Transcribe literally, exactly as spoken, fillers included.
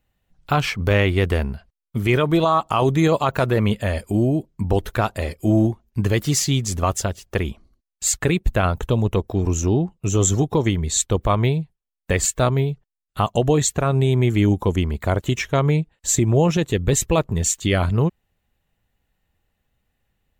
Až bé jeden. Vyrobila Audio Academy E U .E U dvetisícdvadsaťtri. Skriptá k tomuto kurzu so zvukovými stopami, testami a obojstrannými výukovými kartičkami si môžete bezplatne stiahnuť